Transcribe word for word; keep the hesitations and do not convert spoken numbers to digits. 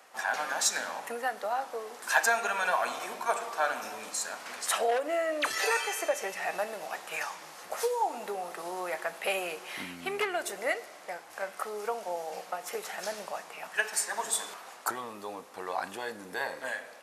다양하게 하시네요. 등산도 하고. 가장 그러면 아, 이게 효과가 좋다는 운동이 있어요? 저는 필라테스가 제일 잘 맞는 것 같아요. 코어 운동으로 약간 배에 음. 힘 길러주는 약간 그런 거가 제일 잘 맞는 것 같아요. 필라테스 해보셨어요? 그런 운동을 별로 안 좋아했는데 네.